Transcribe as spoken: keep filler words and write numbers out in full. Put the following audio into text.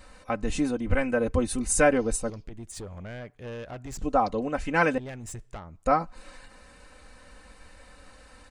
ha deciso di prendere poi sul serio questa competizione, eh, ha disputato una finale degli anni settanta